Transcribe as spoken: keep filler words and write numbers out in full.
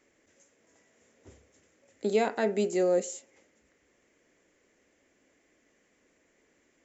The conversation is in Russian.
я обиделась